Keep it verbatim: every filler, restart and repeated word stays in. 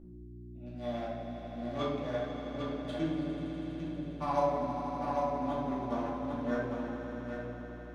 and look at look to how how numbers are.